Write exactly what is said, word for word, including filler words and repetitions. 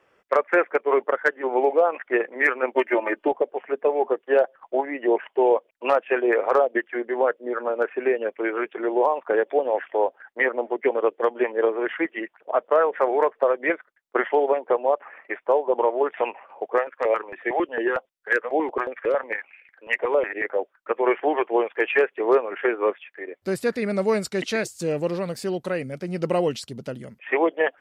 процесс, который проходил в Луганске мирным путем. И только после того, как я увидел, что начали грабить и убивать мирное население, то есть жители Луганска, я понял, что мирным путем этот проблем не разрешить. И отправился в город Старобельск, пришел в военкомат и стал добровольцем украинской армии. Сегодня я рядовой украинской армии Николай Греков, который служит в воинской части вэ ноль шесть двадцать четыре. То есть это именно воинская часть вооруженных сил Украины, это не добровольческий батальон? Сегодня